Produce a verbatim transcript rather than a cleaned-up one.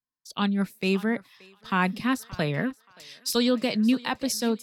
on your favorite podcast player, so you'll get new episodes